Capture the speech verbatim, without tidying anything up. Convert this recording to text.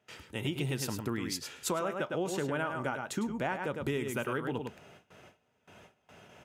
and he can hit some threes. So I like that Olshey went out and got two backup bigs that are able to